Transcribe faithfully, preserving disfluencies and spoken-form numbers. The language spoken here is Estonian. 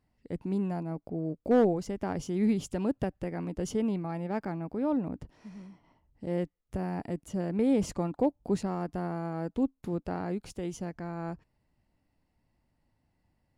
et minna nagu koos edasi ühiste mõtetega, mida senimaani väga nagu ei olnud. Mm-hmm. Et, et see meeskond kokku saada, tutvuda üksteisega.